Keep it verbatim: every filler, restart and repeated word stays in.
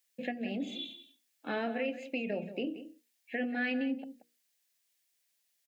different means average speed of the remaining